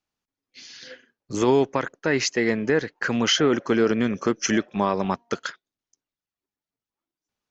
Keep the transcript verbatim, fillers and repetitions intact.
Зоопаркта иштегендер КМШ өлкөлөрүнүн көпчүлүк маалыматтык